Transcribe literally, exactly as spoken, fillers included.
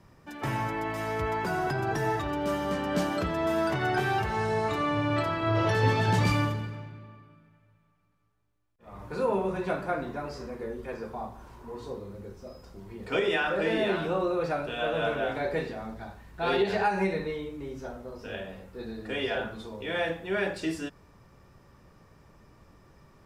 可是我很想看你当时那个一开始画魔兽的那个图片。可以啊，可以啊。以后如果想，对对对，应该更想要看。啊，尤其暗黑的那一那一张倒是。对对对对，可以啊，不错。因为因为其实。